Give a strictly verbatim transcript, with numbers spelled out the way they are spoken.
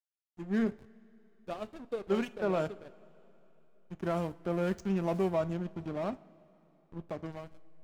Dál jsem to, dobrý tele. Ty kráho, tele, jak stejně ladování mi to dělá. Rutadování.